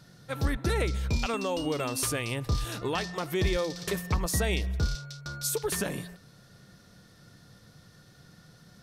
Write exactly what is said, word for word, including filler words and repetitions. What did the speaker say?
every day. I don't know what I'm saying. Like my video if I'm a Saiyan. Super Saiyan.